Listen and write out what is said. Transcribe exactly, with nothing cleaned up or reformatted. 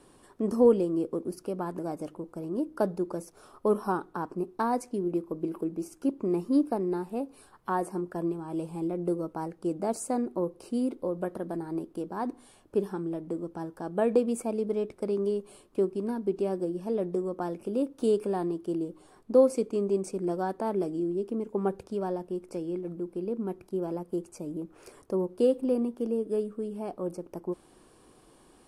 धो लेंगे और उसके बाद गाजर को करेंगे कद्दूकस। और हाँ, आपने आज की वीडियो को बिल्कुल भी स्किप नहीं करना है। आज हम करने वाले हैं लड्डू गोपाल के दर्शन और खीर और बटर बनाने के बाद फिर हम लड्डू गोपाल का बर्थडे भी सेलिब्रेट करेंगे, क्योंकि ना बिटिया गई है लड्डू गोपाल के लिए केक लाने के लिए। दो से तीन दिन से लगातार लगी हुई है कि मेरे को मटकी वाला केक चाहिए, लड्डू के लिए मटकी वाला केक चाहिए। तो वो केक लेने के लिए गई हुई है और जब तक वो